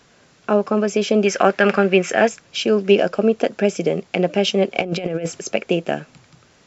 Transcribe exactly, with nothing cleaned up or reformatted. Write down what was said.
Our conversation this autumn convinced us she will be A committed president and A passionate and generous spectator